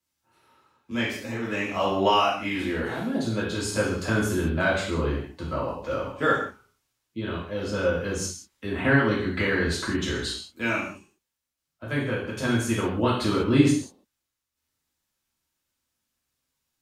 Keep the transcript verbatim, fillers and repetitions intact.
Makes everything a lot easier. I imagine that just has a tendency to naturally develop, though. Sure. You know, as a as inherently gregarious creatures. Yeah. I think that the tendency to want to at least